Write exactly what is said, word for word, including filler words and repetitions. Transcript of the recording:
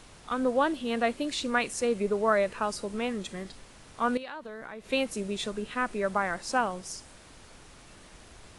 On the one hand, I think she might save you the worry of household management. On the other, I fancy we shall be happier by ourselves."